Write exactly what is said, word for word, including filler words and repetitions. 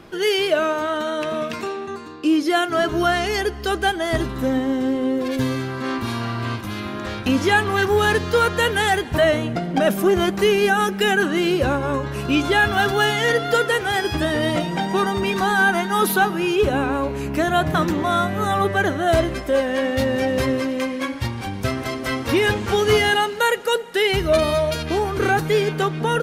Día y ya no he vuelto a tenerte, y ya no he vuelto a tenerte. Me fui de ti aquel día y ya no he vuelto a tenerte. Por mi madre no sabía que era tan malo perderte. ¿Quién pudiera andar contigo un ratito por